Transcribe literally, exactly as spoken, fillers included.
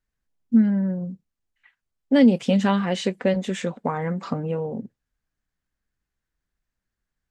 嗯，那你平常还是跟就是华人朋友